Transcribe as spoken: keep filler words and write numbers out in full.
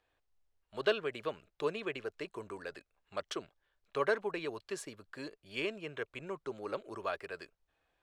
முதல் வடிவம் தொனி வடிவத்தைக் கொண்டுள்ளது மற்றும் தொடர்புடைய ஒத்திசைவுக்கு ஏன் என்ற பின்னொட்டு மூலம் உருவாகிறது.